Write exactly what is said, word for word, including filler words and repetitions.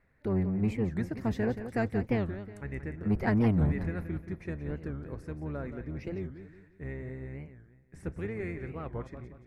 טוב, אם מישהו הרגיז אותך שאלות קצת יותר מתעניינות. אני אתן אפילו טיפ שאני עושה מול הילדים שלי. ספרי לי, לדוגמה, הבאות שלי.